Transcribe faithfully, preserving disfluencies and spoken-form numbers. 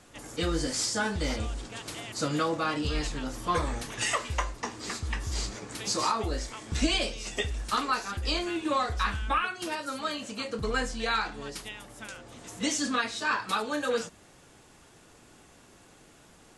It was a Sunday, so nobody answered the phone. So I was pissed. I'm like, I'm in New York. I finally have the money to get the Balenciagas. This is my shot. My window is